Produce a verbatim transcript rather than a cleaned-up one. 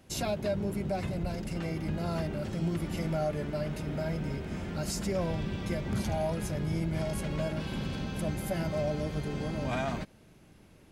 Shot that movie back in nineteen eighty-nine. Uh, the movie came out in nineteen ninety. I still get calls and emails and letters from fans all over the world. Wow.